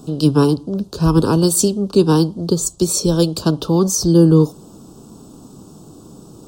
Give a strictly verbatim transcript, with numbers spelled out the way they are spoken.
In Gemeinden kamen alle sieben Gemeinden des bisherigen Kantons Le Loir